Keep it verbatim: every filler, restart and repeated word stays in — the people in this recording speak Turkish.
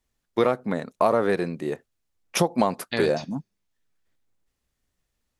Bırakmayın, ara verin diye. Çok mantıklı Evet. yani.